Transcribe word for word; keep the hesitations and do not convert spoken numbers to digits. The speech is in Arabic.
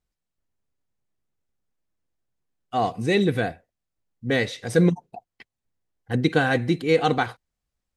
اه زي اللي فات. ماشي اسمي. هديك هديك ايه اربع اختيارات.